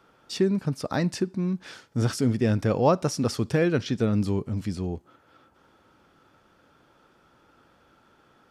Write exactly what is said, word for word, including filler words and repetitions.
kannst du eintippen, dann sagst du irgendwie der, der Ort, das und das Hotel, dann steht da dann so irgendwie so